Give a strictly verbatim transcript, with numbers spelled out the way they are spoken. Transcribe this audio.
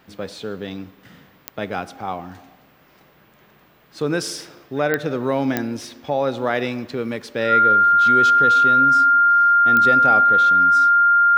by serving by God's power. So in this letter to the Romans, Paul is writing to a mixed bag of Jewish Christians and Gentile Christians.